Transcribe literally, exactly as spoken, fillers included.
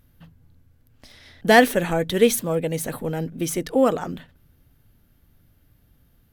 Därför har turismorganisationen Visit Åland